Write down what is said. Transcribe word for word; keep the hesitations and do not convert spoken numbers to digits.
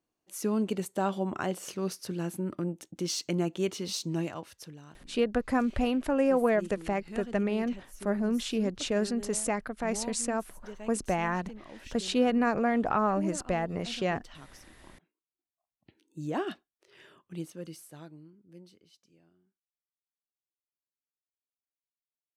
geht es darum, alles loszulassen und dich energetisch neu aufzuladen. She had become painfully aware of the fact that the man for whom she had chosen to sacrifice herself was bad, but she had not learned all his badness yet. Ja, und jetzt würde ich sagen, wünsche ich dir